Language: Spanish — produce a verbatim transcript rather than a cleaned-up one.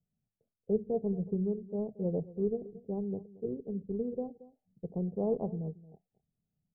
Este acontecimiento lo describe John McPhee en su libro "The Control of Nature".